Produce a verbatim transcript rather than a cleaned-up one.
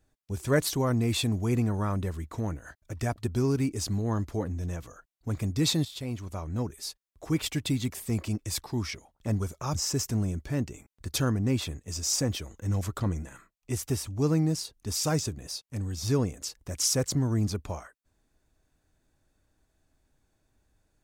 With threats to our nation waiting around every corner, adaptability is more important than ever. When conditions change without notice, quick strategic thinking is crucial. And with odds consistently impending, determination is essential in overcoming them. It's this willingness, decisiveness, and resilience that sets Marines apart.